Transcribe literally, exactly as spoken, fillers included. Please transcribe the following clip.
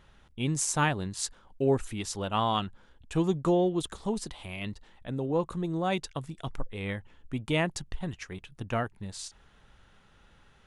In silence, Orpheus led on, till the goal was close at hand, and the welcoming light of the upper air began to penetrate the darkness.